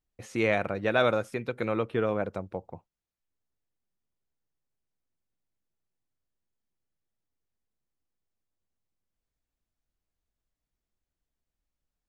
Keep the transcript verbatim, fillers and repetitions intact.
Cierra, ya la verdad siento que no lo quiero ver tampoco.